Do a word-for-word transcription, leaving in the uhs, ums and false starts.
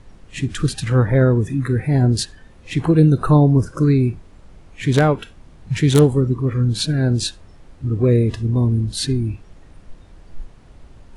She twisted her hair with eager hands. She put in the comb with glee. She's out, and she's over the glittering sands, and away to the moaning sea.